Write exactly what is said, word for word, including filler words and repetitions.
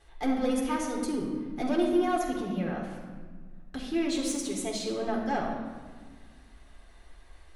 And Blaze Castle too, and anything else we can hear of. But here is your sister says she will not go.